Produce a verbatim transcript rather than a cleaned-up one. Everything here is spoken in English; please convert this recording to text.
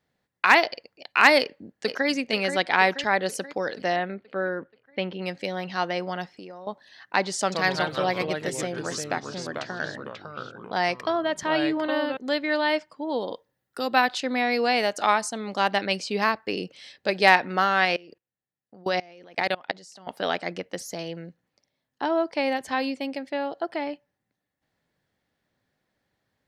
I I the crazy thing is, like, I try to support them for thinking and feeling how they want to feel. I just sometimes, sometimes don't feel like I get the same respect in return. return. Like, oh, that's how like, you want to live your life? Cool. Go about your merry way. That's awesome. I'm glad that makes you happy. But yet my way, like, I don't, I just don't feel like I get the same, oh, okay, that's how you think and feel? Okay.